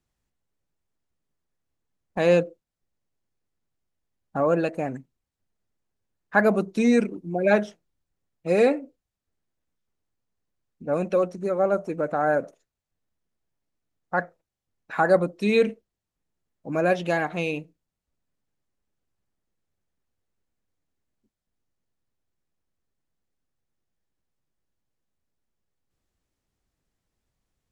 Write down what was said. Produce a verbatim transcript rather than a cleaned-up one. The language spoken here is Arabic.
حلو. هقول لك انا حاجه بتطير ملهاش. ايه؟ لو انت قلت دي غلط يبقى تعادل. حاج- حاجه بتطير وملهاش جناحين.